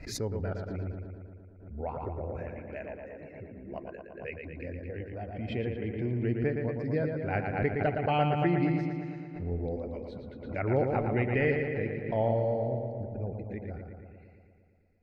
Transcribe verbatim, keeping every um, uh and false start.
Silver Masculine, rock and roll heavy metal. Love it. Thank you again, Gary, for that. Appreciate it. Great tune, great pick. Once again, glad you picked up on the freebies. And we'll roll that out. Gotta roll. Have a great day. Thank you all.